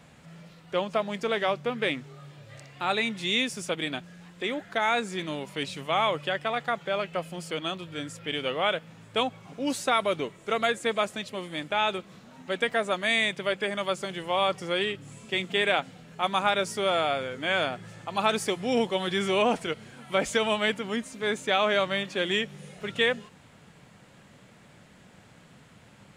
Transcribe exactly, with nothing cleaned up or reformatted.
Então tá muito legal também. Além disso, Sabrina, tem o Case no festival, que é aquela capela que tá funcionando nesse período agora. Então, o sábado promete ser bastante movimentado. Vai ter casamento, vai ter renovação de votos aí. Quem queira amarrar a sua, né, amarrar o seu burro, como diz o outro, vai ser um momento muito especial realmente ali, porque